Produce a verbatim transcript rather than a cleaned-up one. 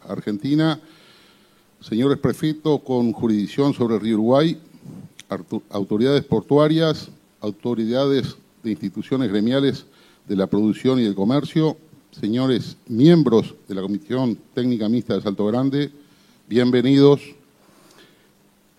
Argentina, señores prefectos con jurisdicción sobre el río Uruguay, autoridades portuarias, autoridades de instituciones gremiales de la producción y del comercio, señores miembros de la Comisión Técnica Mixta de Salto Grande, bienvenidos.